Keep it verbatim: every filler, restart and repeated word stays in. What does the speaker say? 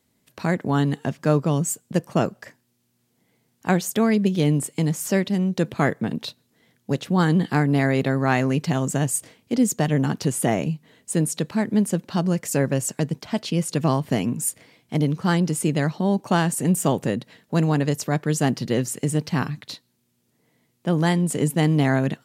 Part one of Gogol's The Cloak. Our story begins in a certain department, which one, our narrator Riley tells us, it is better not to say, since departments of public service are the touchiest of all things, and inclined to see their whole class insulted when one of its representatives is attacked. The lens is then narrowed